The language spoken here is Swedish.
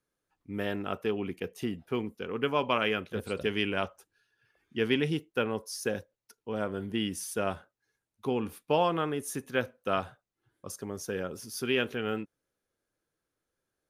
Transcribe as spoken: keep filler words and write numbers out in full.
Men att det är olika tidpunkter. Och det var bara egentligen för att jag ville att jag ville hitta något sätt och även visa golfbanan i sitt rätta, vad ska man säga, så, så det är egentligen en